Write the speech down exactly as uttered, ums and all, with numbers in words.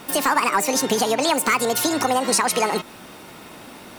T V bei einer ausführlichen Pilcher-Jubiläumsparty mit vielen prominenten Schauspielern und